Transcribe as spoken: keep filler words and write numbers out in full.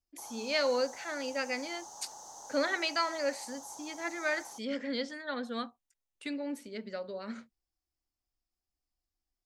企业我看了一下，感觉可能还没到那个时期，他这边儿的企业感觉是那种什么军工企业比较多啊。